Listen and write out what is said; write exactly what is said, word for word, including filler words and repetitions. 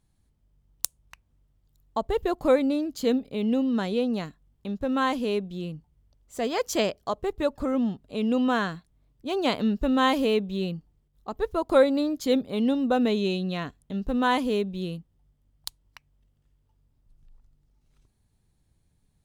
Ɔpepa kor ne nkyɛmu enum ma yenya mpem ahaebien. Sɛ yɛkyɛ ɔpepa kor mu enum a, yenya mpem ahaebien. Ɔpepa kor ne nkyɛmu enum ba ma yenya mpem ahaebien.